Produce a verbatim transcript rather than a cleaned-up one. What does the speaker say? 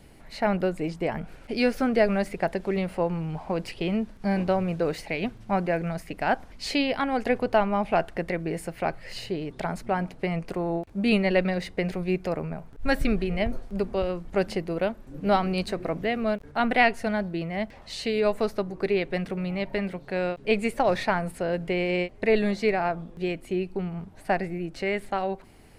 și am douăzeci de ani. Eu sunt diagnosticată cu limfom Hodgkin în două mii douăzeci și trei, m-au diagnosticat și anul trecut am aflat că trebuie să fac și transplant pentru binele meu și pentru viitorul meu. Mă simt bine după procedură, nu am nicio problemă, am reacționat bine și a fost o bucurie pentru mine pentru că exista o șansă de prelungire a vieții, cum s-ar zice, sau